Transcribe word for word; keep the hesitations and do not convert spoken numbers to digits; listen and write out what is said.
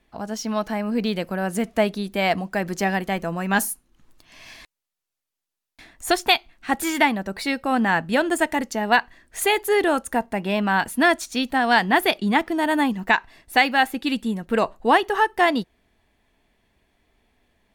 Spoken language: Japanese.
私もタイムフリーでこれは絶対聞いてもう一回ぶち上がりたいと思います。そしてはちじ台の特集コーナービヨンドザカルチャーは、不正ツールを使ったゲーマーすなわちチーターはなぜいなくならないのか、サイバーセキュリティのプロホワイトハッカーに